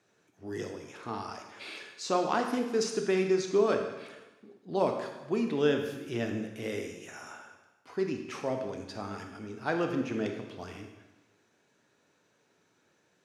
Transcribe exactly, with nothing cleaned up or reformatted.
really high. So I think this debate is good. Look, we live in a uh, pretty troubling time. I mean, I live in Jamaica Plain.